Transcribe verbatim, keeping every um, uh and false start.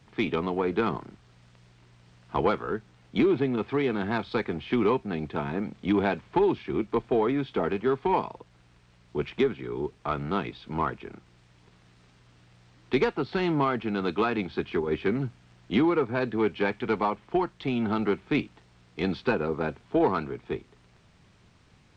feet on the way down. However, using the three and a half second chute opening time, you had full chute before you started your fall, which gives you a nice margin. To get the same margin in the gliding situation, you would have had to eject at about fourteen hundred feet instead of at four hundred feet.